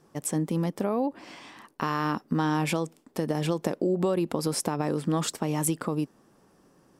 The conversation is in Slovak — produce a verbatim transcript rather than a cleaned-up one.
centimetrov a má žl, teda žlté úbory, pozostávajú z množstva jazykových.